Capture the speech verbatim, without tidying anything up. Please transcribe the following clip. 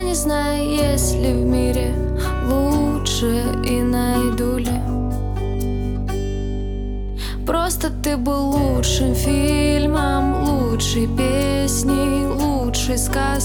Не знаю, есть ли в мире лучше и найду ли. Просто ты был лучшим фильмом, лучшей песней, лучшей сказкой.